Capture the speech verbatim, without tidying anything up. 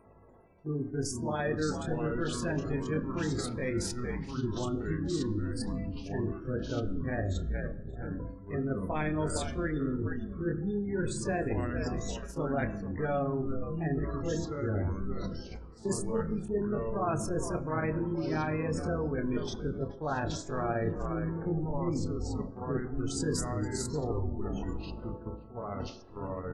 Move the slider to the percentage of free space that you want to use, and click OK. In the final screen, review your settings, select Go, and click Go. This will begin the process of writing the I S O image to the flash drive, complete with persistent storage.